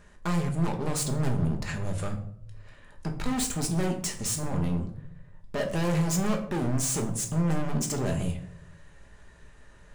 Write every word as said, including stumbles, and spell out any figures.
I have not lost a moment, however. The post was late this morning, but there has not been since a moment's delay.